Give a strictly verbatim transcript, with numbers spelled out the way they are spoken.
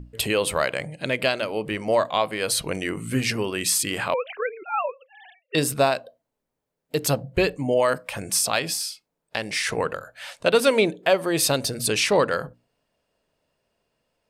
Teal's writing, and again, it will be more obvious when you visually see how it's written out, is that it's a bit more concise and shorter. That doesn't mean every sentence is shorter,